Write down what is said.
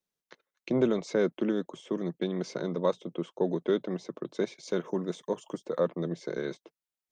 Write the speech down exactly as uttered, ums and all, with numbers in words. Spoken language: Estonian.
Kindel on see, et tulevikus suureneb inimese enda vastutus kogu töötamise protsessis, sealhulgas oskuste arendamise eest.